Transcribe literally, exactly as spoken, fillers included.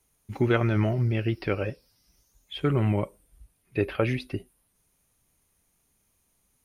Le Gouvernement mériterait, selon moi, d'être ajusté.